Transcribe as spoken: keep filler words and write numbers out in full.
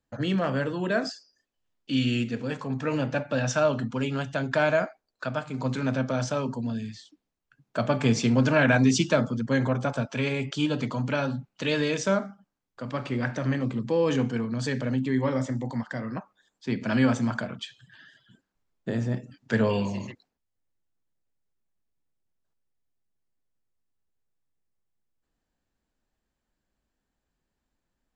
las mismas verduras y te podés comprar una tapa de asado que por ahí no es tan cara. Capaz que encontré una tapa de asado como de... Capaz que si encontrás una grandecita, pues te pueden cortar hasta tres kilos, te compras tres de esas, capaz que gastas menos que el pollo, pero no sé, para mí que igual va a ser un poco más caro, ¿no? Sí, para mí va a ser más caro, che. Sí, sí. Sí, sí, Pero sí.